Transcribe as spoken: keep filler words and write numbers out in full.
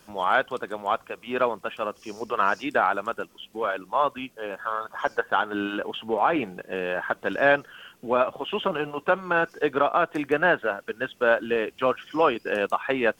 تجمعات وتجمعات كبيرة وانتشرت في مدن عديدة على مدى الأسبوع الماضي. نحن نتحدث عن الأسبوعين حتى الآن، وخصوصا أنه تمت إجراءات الجنازة بالنسبة لجورج فلويد ضحية